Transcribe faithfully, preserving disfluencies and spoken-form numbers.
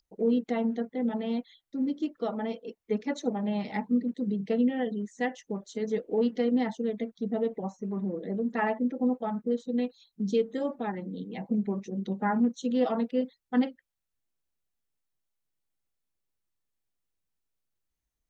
ওই টাইমটাতে মানে তুমি কি ক- মানে এ- দেখেছো মানে এখন কিন্তু বিজ্ঞানীরা রিসার্চ করছে যে ওই টাইমে আসলে এটা কিভাবে পসিবল হলো, এবং তারা কিন্তু কোনো কনক্লুশনে যেতেও পারেনি এখন পর্যন্ত। কারণ হচ্ছে গিয়ে অনেকে অনেক